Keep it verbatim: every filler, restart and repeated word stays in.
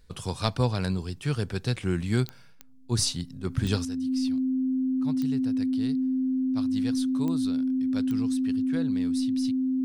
Notre rapport à la nourriture est peut-être le lieu aussi de plusieurs addictions. Quand il est attaqué par diverses causes, et pas toujours spirituelles, mais aussi psychiques,